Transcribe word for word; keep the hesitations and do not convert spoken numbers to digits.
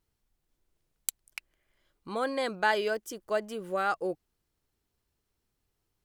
Mon nem ba yo ti Cote d'Ivoire au